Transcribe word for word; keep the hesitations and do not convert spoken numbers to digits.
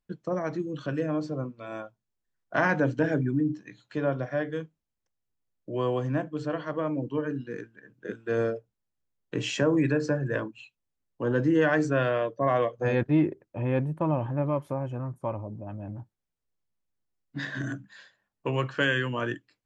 الطلعة دي ونخليها مثلا آه، قاعدة في دهب يومين كده ولا حاجة. و- وهناك بصراحة بقى موضوع ال- ال- ال- الشوي ده سهل أوي، ولا دي عايزة طلعة لوحدها؟ هي دي هي دي طالعة لوحدها بقى بصراحة عشان أنا مفرهد بأمانة. هو كفاية يوم عليك.